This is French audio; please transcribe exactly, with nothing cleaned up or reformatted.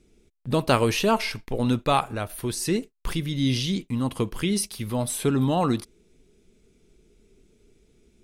Dans ta recherche, pour ne pas la fausser, privilégie une entreprise qui vend seulement le